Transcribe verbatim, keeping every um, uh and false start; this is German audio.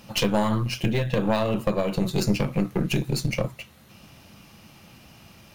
Natschivan studierte Wahlverwaltungswissenschaft und Politikwissenschaft.